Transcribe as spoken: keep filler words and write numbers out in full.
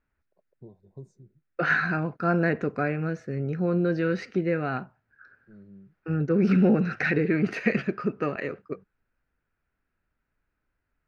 そうなんですね。わかんないとこありますね。日本の常識では、うん。うん、度肝を抜かれるみたいなことはよく